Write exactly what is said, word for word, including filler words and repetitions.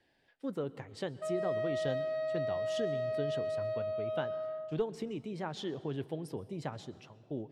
负责改善街道的卫生，劝导市民遵守相关的规范，主动清理地下室或是封锁地下室的窗户，